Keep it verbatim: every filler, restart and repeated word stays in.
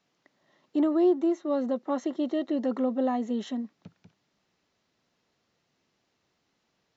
In a way, this was the prosecutor to the globalization.